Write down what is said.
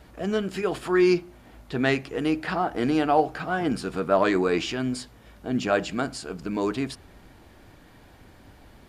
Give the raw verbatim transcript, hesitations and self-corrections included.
And then feel free to make any, any and all kinds of evaluations and judgments of the motives.